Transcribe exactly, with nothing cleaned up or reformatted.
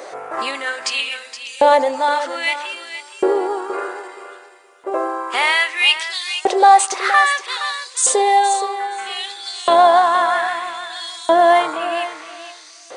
You know, dear, I'm in love with you. Every kind must have silver lining.